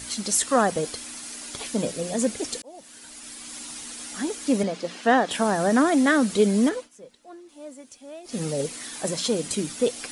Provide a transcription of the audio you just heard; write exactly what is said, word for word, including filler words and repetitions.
to describe it definitely as a bit off. I've given it a fair trial, and I now denounce it unhesitatingly as a shade too thick.